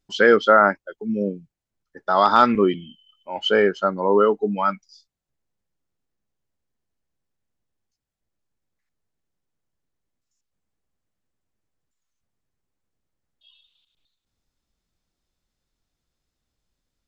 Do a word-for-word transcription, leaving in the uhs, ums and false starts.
sé, o sea, está como, está bajando y no sé, o sea, no lo veo como antes.